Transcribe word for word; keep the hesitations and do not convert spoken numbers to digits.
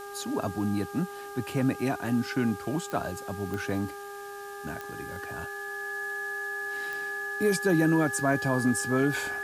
zuabonnierten, bekäme er einen schönen Toaster als Abo-Geschenk. Merkwürdiger Kerl. erster Januar zweitausendzwölf